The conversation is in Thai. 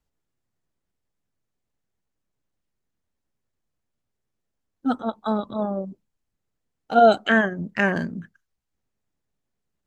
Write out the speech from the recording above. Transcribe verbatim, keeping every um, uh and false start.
เออเออเออเออเอออ่างอ่าง